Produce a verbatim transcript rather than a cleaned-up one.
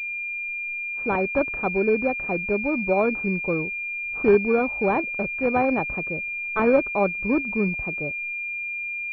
ফ্লাইটত খাবলৈ দিয়া খাদ্যবোৰ বৰ ঘিণ কৰোঁ। সেইবোৰৰ সোৱাদ একেবাৰে নাথাকে আৰু এক অদ্ভুত গোন্ধ থাকে।